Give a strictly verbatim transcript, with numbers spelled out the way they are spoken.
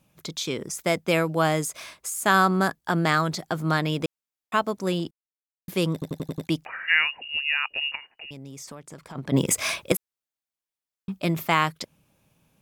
to choose, that there was some amount of money that probably giving in these sorts of companies. It's, in fact,